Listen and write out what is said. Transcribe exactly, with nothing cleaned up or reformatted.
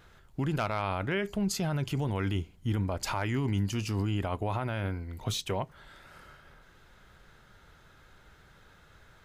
우리나라를 통치하는 기본 원리, 이른바 자유민주주의라고 하는 것이죠.